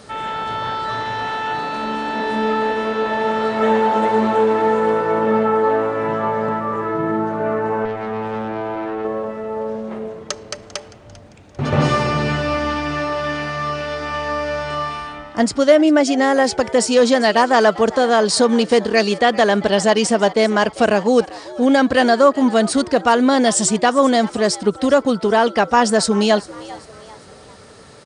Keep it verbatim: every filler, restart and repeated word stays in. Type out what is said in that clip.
Ens podem imaginar l'expectació generada a la porta del somni fet realitat de l'empresari sabater Marc Ferragut, un emprenedor convençut que Palma necessitava una infraestructura cultural capaç d'assumir el